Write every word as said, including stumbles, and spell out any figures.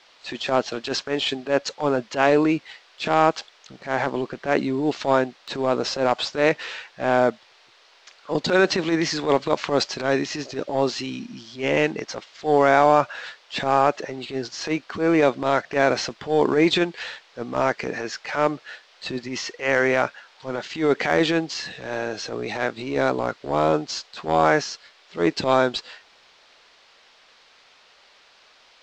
two charts that I just mentioned. That's on a daily chart. Okay, have a look at that. You will find two other setups there. Uh, alternatively, this is what I've got for us today. This is the Aussie Yen. It's a four hour chart, and you can see clearly I've marked out a support region. The market has come to this area on a few occasions. Uh, so we have here like once, twice, three times.